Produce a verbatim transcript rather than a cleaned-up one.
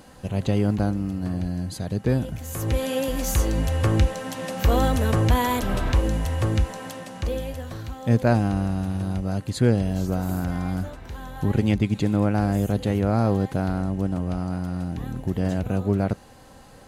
Irratsaio hontan e, zarete. Eta bakizue, ba, urrinetik itxen duela irratsaio hau, eta bueno, ba, gure regular